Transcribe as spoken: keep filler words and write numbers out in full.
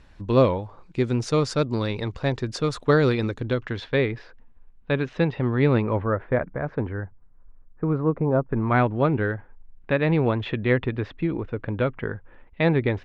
blow, given so suddenly and planted so squarely in the conductor's face that it sent him reeling over a fat passenger, who was looking up in mild wonder that anyone should dare to dispute with a conductor and against